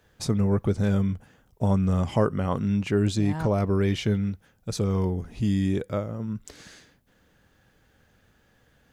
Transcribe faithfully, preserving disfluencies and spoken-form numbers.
Some to work with him on the Heart Mountain Jersey yeah. collaboration. So he, um,